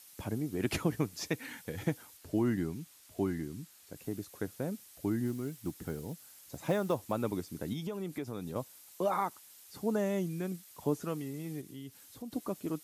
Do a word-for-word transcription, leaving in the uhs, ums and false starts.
발음이 왜 이렇게 어려운지. 네, 볼륨, 볼륨. 자, 케이비에스 쿨 에프엠 볼륨을 높여요. 자, 사연 더 만나보겠습니다. 이경님께서는요. 으악! 손에 있는 거스름이 이 손톱깎이로